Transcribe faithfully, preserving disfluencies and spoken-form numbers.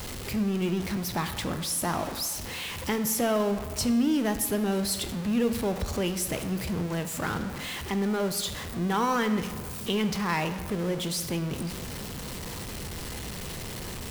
community comes back to ourselves. And so, to me, that's the most beautiful place that you can live from, and the most non-anti-religious thing that you